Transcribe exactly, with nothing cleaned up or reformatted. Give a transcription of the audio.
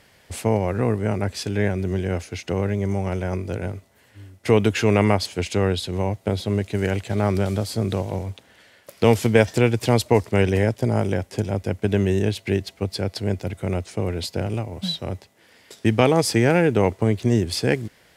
faror. Vi har en accelererande miljöförstöring i många länder. En mm. produktion av massförstörelsevapen som mycket väl kan användas en dag. Och de förbättrade transportmöjligheterna har lett till att epidemier sprids på ett sätt som vi inte hade kunnat föreställa oss. Mm. Så att vi balanserar idag på en knivsägg.